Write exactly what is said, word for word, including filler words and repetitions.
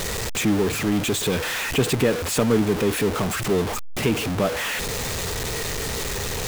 two or three just to just to get somebody that they feel comfortable taking. But